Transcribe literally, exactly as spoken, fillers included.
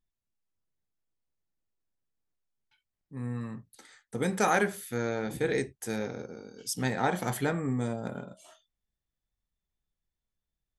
مم. طب انت عارف آه، فرقة آه، اسمها ايه، عارف افلام آه،